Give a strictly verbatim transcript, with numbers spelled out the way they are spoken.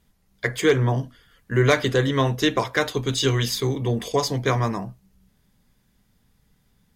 Actuellement, le lac est alimenté par quatre petits ruisseaux dont trois sont permanents.